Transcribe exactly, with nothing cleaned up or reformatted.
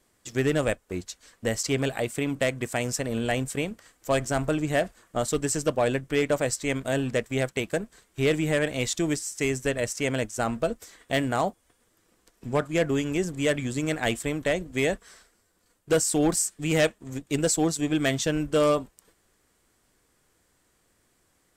within a web page. The H T M L iframe tag defines an inline frame. For example, we have uh, so this is the boilerplate of H T M L that we have taken. Here we have an H two which says that H T M L example, and now what we are doing is we are using an iframe tag where the source we have in the source we will mention the